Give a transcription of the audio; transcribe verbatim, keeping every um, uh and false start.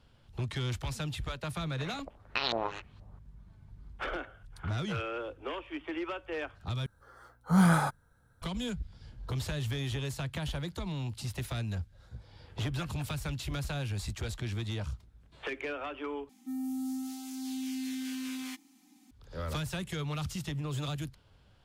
Donc euh, je pensais un petit peu à ta femme, elle est là? Bah oui. Euh, non, je suis célibataire. Ah bah... Encore mieux. Comme ça, je vais gérer ça cash avec toi, mon petit Stéphane. J'ai besoin qu'on me fasse un petit massage, si tu vois ce que je veux dire. C'est quelle radio? Voilà. Enfin, c'est vrai que mon artiste est venu dans une radio...